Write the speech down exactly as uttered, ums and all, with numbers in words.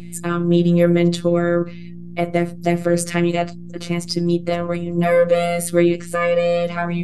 um, meeting your mentor. At that, that first time you got the chance to meet them, were you nervous? Were you excited? How were you